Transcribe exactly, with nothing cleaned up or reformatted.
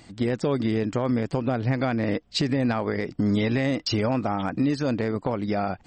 也做也专门通到香港的西点那位年龄使用的你说这个高丽啊，